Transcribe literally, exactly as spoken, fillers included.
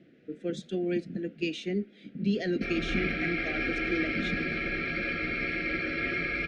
for storage allocation, deallocation, and garbage collection.